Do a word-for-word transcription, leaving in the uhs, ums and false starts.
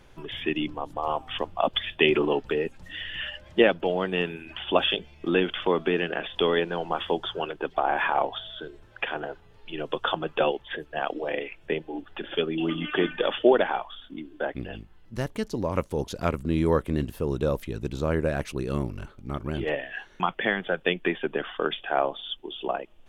the city. My mom from upstate a little bit. Yeah, born in Flushing, lived for a bit in Astoria, and then when my folks wanted to buy a house and kind of, you know, become adults in that way, they moved to Philly where you could afford a house even back mm-hmm. then. That gets a lot of folks out of New York and into Philadelphia, the desire to actually own, not rent. Yeah. My parents, I think they said their first house was like